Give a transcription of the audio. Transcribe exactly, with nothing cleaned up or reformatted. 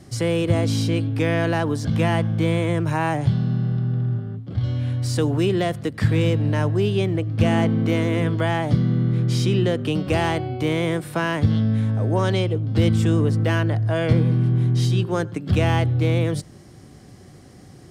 Say that shit, girl, I was goddamn high. So we left the crib, now we in the goddamn ride. She looking goddamn fine. I wanted a bitch who was down to earth. She want the goddamn